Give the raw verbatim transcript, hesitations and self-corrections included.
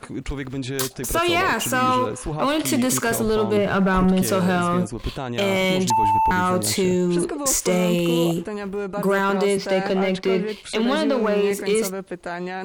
człowiek będzie tutaj so, pracował, yeah, czyli, so że słuchawki, I wanted to discuss a little bit about mental health pytania, and how to stay grounded, stay connected. And one of the ways is